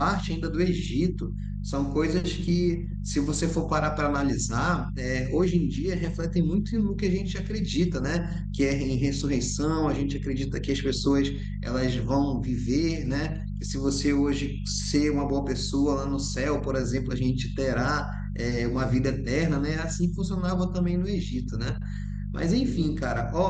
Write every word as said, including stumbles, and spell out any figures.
parte ainda do Egito. São coisas que, se você for parar para analisar, é, hoje em dia refletem muito no que a gente acredita, né? Que é em ressurreição, a gente acredita que as pessoas elas vão viver, né? Que se você hoje ser uma boa pessoa lá no céu, por exemplo, a gente terá é, uma vida eterna, né? Assim funcionava também no Egito, né? Mas enfim, cara, ó,